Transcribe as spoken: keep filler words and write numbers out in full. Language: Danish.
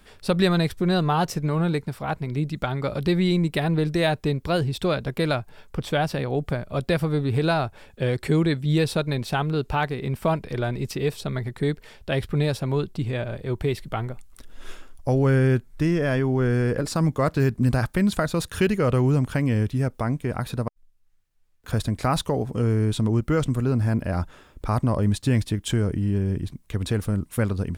så bliver man eksponeret meget til den underliggende forretning lige de banker, og det vi egentlig gerne vil, det er, at det er en bred historie, der gælder på tværs af Europa, og derfor vil vi hellere øh, købe det via sådan en samlet pakke, en fond eller en E T F, som man kan købe, der eksponerer sig mod de her europæiske banker. Og øh, det er jo øh, alt sammen godt, men der findes faktisk også kritikere derude omkring øh, de her bankaktier, der var Christian Klarskov, øh, som er ude i Børsen forleden. Han er partner og investeringsdirektør i, øh, i kapitalforvalter, der